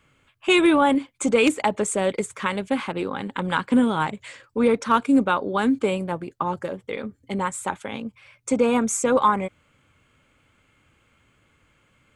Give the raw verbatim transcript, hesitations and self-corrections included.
Hey everyone, today's episode is kind of a heavy one, I'm not gonna lie. We are talking about one thing that we all go through, and that's suffering. Today I'm so honored